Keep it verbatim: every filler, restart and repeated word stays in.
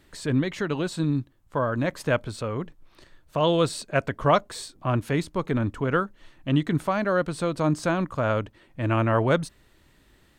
And make sure to listen for our next episode. Follow us at The Crux on Facebook and on Twitter. And you can find our episodes on SoundCloud and on our website.